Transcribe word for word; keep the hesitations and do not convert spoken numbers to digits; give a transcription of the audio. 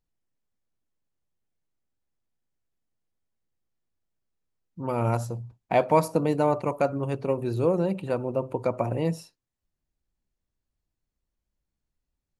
Massa. Aí eu posso também dar uma trocada no retrovisor, né? Que já muda um pouco a aparência.